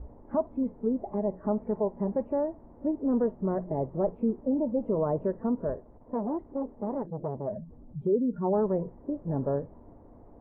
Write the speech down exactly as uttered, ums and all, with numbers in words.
Helps you sleep at a comfortable temperature? Sleep Number smart beds let you individualize your comfort, so you sleep better together. J D Power ranks Sleep Number